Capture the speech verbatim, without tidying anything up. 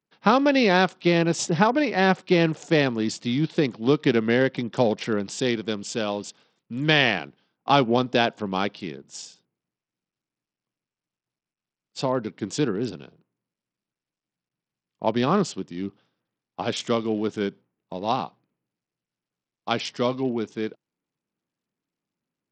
How many Afghanis how many Afghan families do you think look at American culture and say to themselves, "Man, I want that for my kids"? It's hard to consider, isn't it? I'll be honest with you, I struggle with it a lot. I struggle with it